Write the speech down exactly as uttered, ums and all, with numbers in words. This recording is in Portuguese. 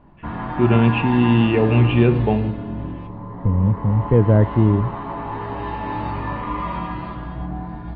durante alguns dias bons. Sim, sim, apesar que